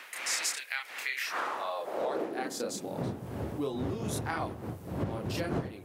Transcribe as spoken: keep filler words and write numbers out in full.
consistent application of market access laws will lose out on generating